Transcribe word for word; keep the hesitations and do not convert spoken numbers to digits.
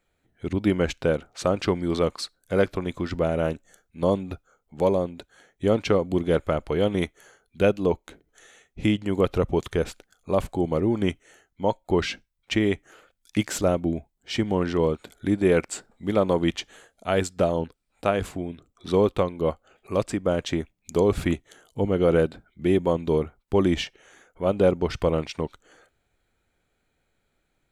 Rudimester, Sancho Musax, Elektronikus Bárány, Nand, Valand, Jancsa, Burgerpápa Jani, Deadlock, Hídnyugatra Podcast, Lavkó Maruni, Makkos, Csé, Xlábú, Simon Zsolt, Lidérc, Milanovic, Ice Down, Typhoon, Zoltanga, Laci bácsi, Dolfi, Omega Red, B. Bandor, Polis, Vanderbos parancsnok,